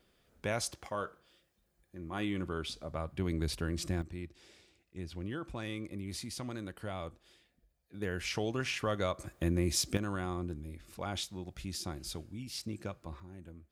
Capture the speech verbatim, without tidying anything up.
best part in my universe about doing this during Stampede is when you're playing and you see someone in the crowd, their shoulders shrug up and they spin around and they flash the little peace sign. So we sneak up behind them